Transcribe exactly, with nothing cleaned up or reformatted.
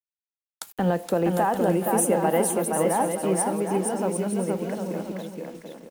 En l'actualitat, l'edifici apareix restaurat i són visibles algunes modificacions.